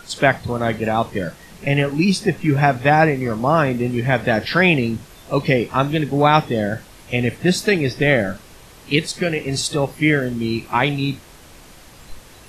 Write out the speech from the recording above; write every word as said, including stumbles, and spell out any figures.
expect when I get out there. And at least if you have that in your mind and you have that training, okay, I'm going to go out there, and if this thing is there, it's going to instill fear in me. I need